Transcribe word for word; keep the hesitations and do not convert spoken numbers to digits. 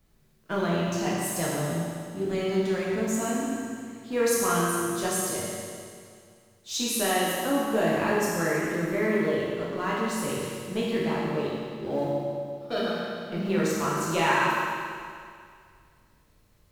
Elaine texts Dylan, "You landed Durango, son?" He responds, "Just did." She says, "Oh good, I was worried. You're very late, but glad you're safe. Make your dad wait, lol." And he responds, "Yeah."